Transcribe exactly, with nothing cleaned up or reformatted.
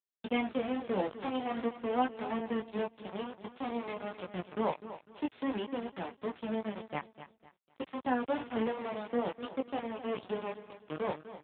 이단체형도 상해남북부와 강원도 지역 진행 이천 년을 기준으로 특수 미팅 사업도 진행하겠다. 특수 사업은 전력만으로 미세 차량을 이용할 수 있도록